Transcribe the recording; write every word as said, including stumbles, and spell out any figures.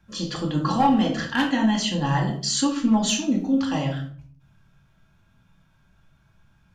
Titre de grand maître international, sauf mention du contraire.